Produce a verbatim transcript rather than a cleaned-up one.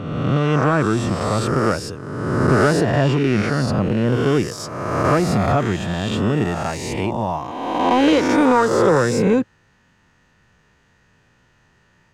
million drivers who trust Progressive. Progressive Casualty Insurance Company and affiliates. Price and coverage match limited by state law. Only at True North stores.